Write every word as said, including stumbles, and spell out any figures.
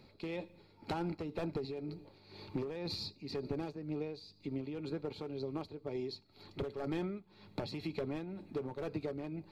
que tanta i tanta gent, milers i centenars de milers i milions de persones del nostre país reclamem pacíficament, democràticament